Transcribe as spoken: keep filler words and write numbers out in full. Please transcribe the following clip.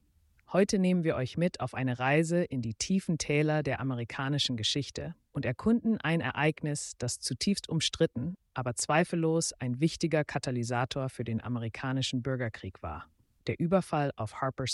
Heute nehmen wir euch mit auf eine Reise in die tiefen Täler der amerikanischen Geschichte und erkunden ein Ereignis, das zutiefst umstritten, aber zweifellos ein wichtiger Katalysator für den amerikanischen Bürgerkrieg war: der Überfall auf Harper's